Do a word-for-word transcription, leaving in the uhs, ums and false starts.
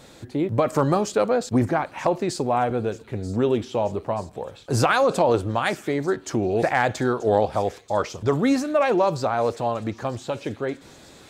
teeth. But for most of us, we've got healthy saliva that can really solve the problem for us. Xylitol is my favorite tool to add to your oral health arsenal. The reason that I love xylitol and it becomes such a great